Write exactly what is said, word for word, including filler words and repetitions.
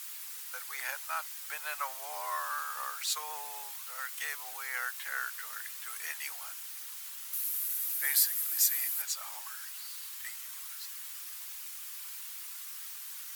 that we had not been in a war or sold or gave away our territory to anyone, basically saying that's ours to use.